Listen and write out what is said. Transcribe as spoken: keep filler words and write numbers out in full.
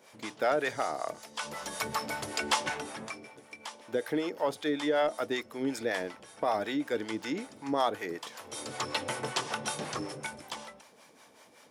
ਕੀਤਾ ਰਿਹਾ। ਦੱਖਣੀ ਆਸਟ੍ਰੇਲੀਆ ਅਤੇ ਕੁਈਨਜ਼ਲੈਂਡ ਭਾਰੀ ਗਰਮੀ ਦੀ ਮਾਰ ਹੇਠ।